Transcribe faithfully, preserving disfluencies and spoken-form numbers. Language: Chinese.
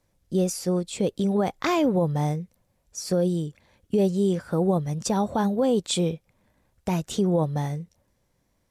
耶稣却因为爱我们，所以愿意和我们交换位置，代替我们。